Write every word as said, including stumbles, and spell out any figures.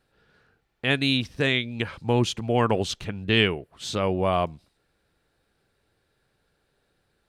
anything most mortals can do. So, um,